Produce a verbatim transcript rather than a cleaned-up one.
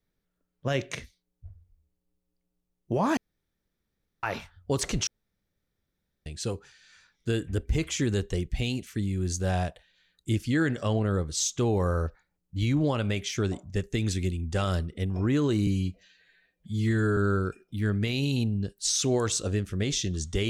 Like, why? Why? Well, it's controlling. So the, the picture that they paint for you is that if you're an owner of a store, you want to make sure that, that things are getting done. And really, your your main source of information is data.